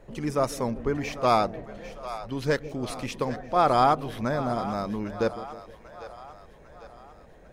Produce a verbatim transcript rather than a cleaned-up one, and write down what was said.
utilização pelo Estado dos recursos que estão parados, né, na, na, no